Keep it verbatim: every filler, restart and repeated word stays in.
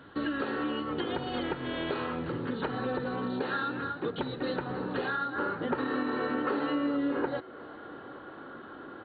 We'll keep it down and